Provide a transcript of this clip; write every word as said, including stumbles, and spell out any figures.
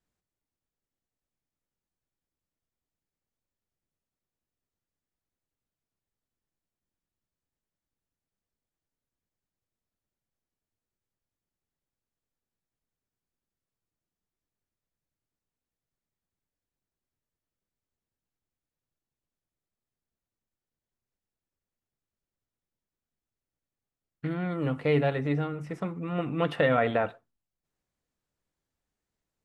Mm, ok, dale, sí son, sí son mu- mucho de bailar.